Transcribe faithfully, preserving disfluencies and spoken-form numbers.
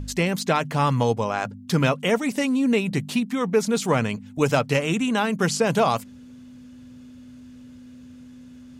Stamps dot com mobile app to mail everything you need to keep your business running with up to eighty-nine percent off